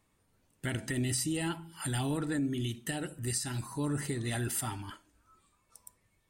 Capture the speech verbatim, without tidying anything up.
Pertenecía a la Orden Militar de San Jorge de Alfama.